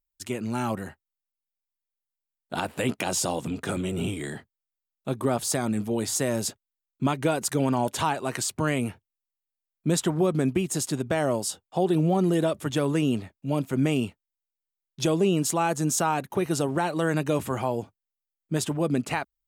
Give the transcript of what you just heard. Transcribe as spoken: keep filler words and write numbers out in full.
It's getting louder. I think I saw them come in here, a gruff-sounding voice says. My gut's going all tight like a spring. Mister Woodman beats us to the barrels, holding one lid up for Jolene, one for me. Jolene slides inside quick as a rattler in a gopher hole. Mister Woodman taps